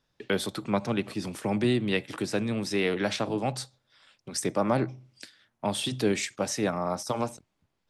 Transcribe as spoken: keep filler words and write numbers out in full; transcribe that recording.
Heu, surtout que maintenant les prix ont flambé, mais il y a quelques années, on faisait, heu, l'achat-revente, donc c'était pas mal. Ensuite, heu, je suis passé à un cent vingt.